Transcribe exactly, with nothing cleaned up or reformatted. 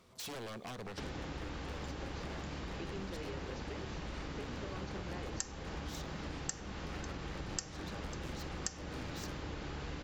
Siellä on arvostettu.